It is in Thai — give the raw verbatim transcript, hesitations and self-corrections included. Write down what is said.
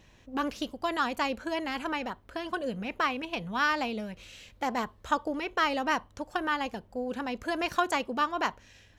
บางทีกูก็น้อยใจเพื่อนนะทำไมแบบเพื่อนคนอื่นไม่ไปไม่เห็นว่าอะไรเลยแต่แบบพอกูไม่ไปแล้วแบบทุกคนมาอะไรกับกูทำไมเพื่อนไม่เข้าใจกูบ้างว่าแบบ